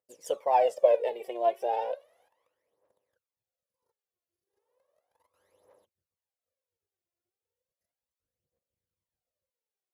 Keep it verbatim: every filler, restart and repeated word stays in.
surprised by anything like that.